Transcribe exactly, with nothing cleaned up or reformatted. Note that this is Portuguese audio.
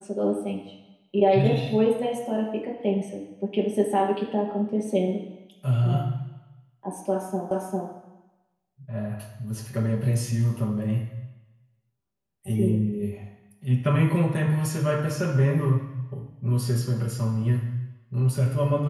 adolescente. E aí Ixi. depois que a história fica tensa, porque você sabe o que tá acontecendo, Aham. né? A situação, a situação. É, você fica bem apreensivo também. Sim. E, e também com o tempo você vai percebendo, não sei se foi impressão minha, um certo